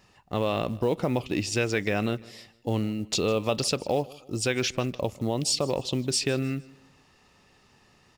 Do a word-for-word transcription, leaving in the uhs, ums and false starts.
Aber Broker mochte ich sehr, sehr gerne und äh, war deshalb auch sehr gespannt auf Monster, aber auch so ein bisschen